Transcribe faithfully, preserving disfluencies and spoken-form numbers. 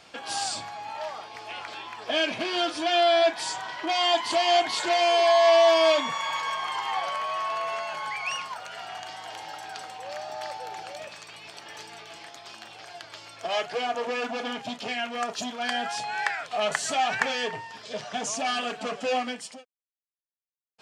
And here's Lance, Lance Armstrong! Uh, grab a word with him if you can, Welchie. Lance. A solid, a solid performance.